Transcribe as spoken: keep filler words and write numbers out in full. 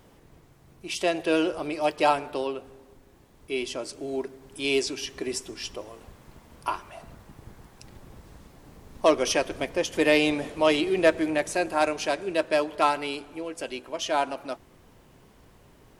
Istentől, a mi atyánktól, és az Úr Jézus Krisztustól. Ámen. Hallgassátok meg, testvéreim, mai ünnepünknek, Szentháromság ünnepe utáni nyolcadik vasárnapnak